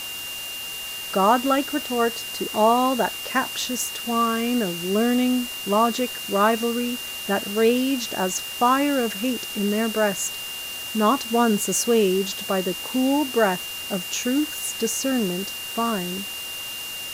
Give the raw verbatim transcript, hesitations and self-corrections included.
godlike retort to all that captious twine of learning, logic, rivalry, that raged as fire of hate in their breast, not once assuaged by the cool breath of truth's discernment fine.